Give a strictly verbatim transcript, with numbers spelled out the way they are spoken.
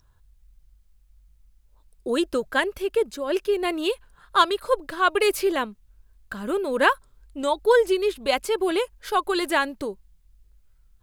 ওই দোকান থেকে জল কেনা নিয়ে আমি খুব ঘাবড়েছিলাম কারণ ওরা নকল জিনিস বেচে বলে সকলে জানত।